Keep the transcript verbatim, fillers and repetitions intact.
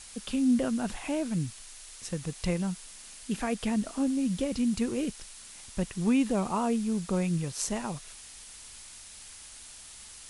"The kingdom of heaven," said the tailor, "if I can only get into it. But whither are you going yourself?"